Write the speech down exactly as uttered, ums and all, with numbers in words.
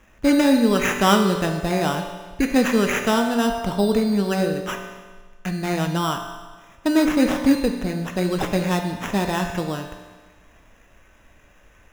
They know you are stronger than they are, because you are strong enough to hold in your rage. And they are not. And they say stupid things they wish they hadn't said afterward.